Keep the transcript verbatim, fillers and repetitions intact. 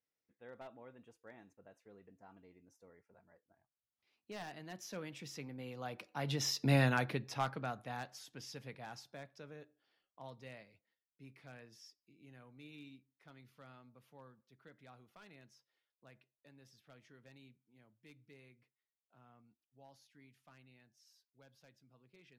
they're about more than just brands, but that's really been dominating the story for them right now. Yeah, and that's so interesting to me. Like, I just, man, I could talk about that specific aspect of it all day because, you know, me coming from before Decrypt Yahoo Finance, like, and this is probably true of any, you know, big, big um, Wall Street finance websites and publications,